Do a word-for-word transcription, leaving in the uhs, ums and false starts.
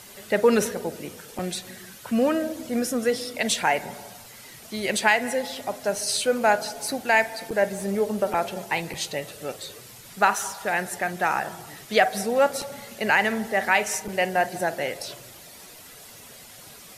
der Bundesrepublik. Und Kommunen, die müssen sich entscheiden. Die entscheiden sich, ob das Schwimmbad zubleibt oder die Seniorenberatung eingestellt wird. Was für ein Skandal. Wie absurd in einem der reichsten Länder dieser Welt.